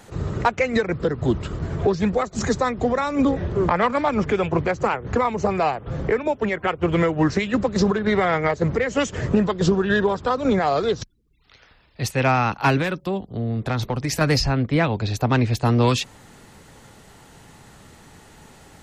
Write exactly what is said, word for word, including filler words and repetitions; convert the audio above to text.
A quen lle repercute? Os impostos que están cobrando, a nós nada máis nos quedan protestar. Que vamos a andar? Eu non vou poñer cartos do meu bolsillo para que sobrevivan as empresas, nin para que sobreviva o Estado, ni nada disso. Este era Alberto, un transportista de Santiago que se está manifestando hoxe